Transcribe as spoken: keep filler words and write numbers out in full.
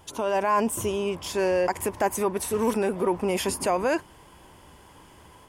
tolerancji czy akceptacji wobec różnych grup mniejszościowych.